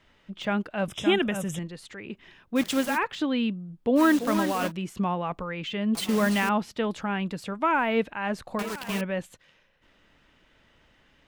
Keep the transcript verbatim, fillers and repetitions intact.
chunk of chunk cannabis's of... industry, which was actually born from a lot of these small operations who are now still trying to survive as corporate cannabis